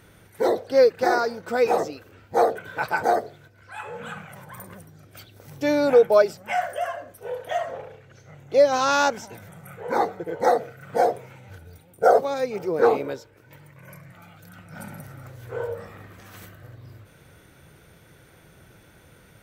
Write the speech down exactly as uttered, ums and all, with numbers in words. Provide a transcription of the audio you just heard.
Get Cal, you crazy. Doodle, boys. Get Hobbs. What are you doing, Amos?